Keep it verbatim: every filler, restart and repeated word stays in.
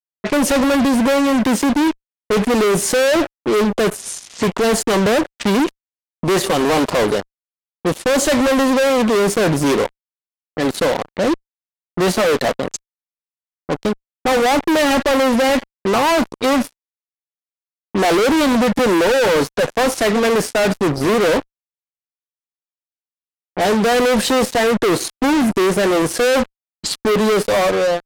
Second segment is going in T C P, it will insert in the sequence number field this one one thousand. The first segment is going, it will insert zero and so on, right? This is how it happens. Okay. Now what may happen is that now if mallory in between knows the first segment starts with zero, and then if she is trying to spoof this and insert spurious or uh,